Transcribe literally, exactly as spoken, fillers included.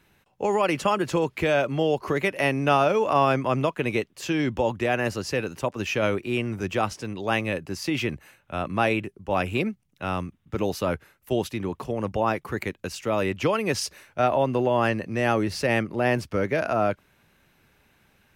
Alrighty, time to talk uh, more cricket. And no, I'm I'm not going to get too bogged down, as I said at the top of the show, in the Justin Langer decision uh, made by him, um, but also forced into a corner by Cricket Australia. Joining us uh, on the line now is Sam Landsberger. Uh,